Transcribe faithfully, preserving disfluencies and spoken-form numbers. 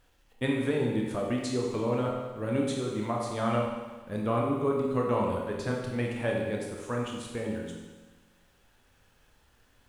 In vain did Fabrizio Colonna, Ranunzio di Marziano, and Don Ugo di Cardona attempt to make head against the French and Spaniards.